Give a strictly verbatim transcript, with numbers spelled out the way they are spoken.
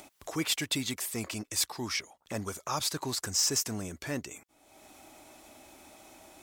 Quick strategic thinking is crucial, and with obstacles consistently impending,